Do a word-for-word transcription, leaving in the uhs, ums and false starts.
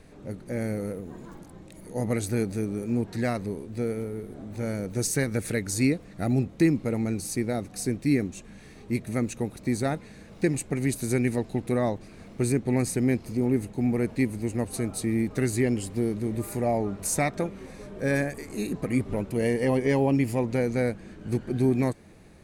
uh, obras de, de, no telhado de, de, da sede da freguesia. Há muito tempo era uma necessidade que sentíamos e que vamos concretizar. Temos previstas a nível cultural, por exemplo, o lançamento de um livro comemorativo dos novecentos e treze anos de, de, do Foral de Sátão, uh, e, e pronto, é, é, é ao nível da, da, do, do nosso